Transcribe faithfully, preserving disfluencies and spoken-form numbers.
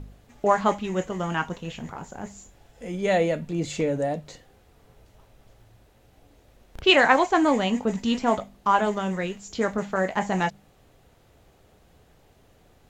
or help you with the loan application process. Yeah, yeah, please share that. Peter, I will send the link with detailed auto loan rates to your preferred S M S